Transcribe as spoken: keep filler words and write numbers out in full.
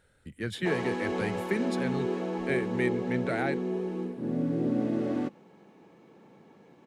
Jeg siger ikke, at der ikke findes andet, øh, men, men der er et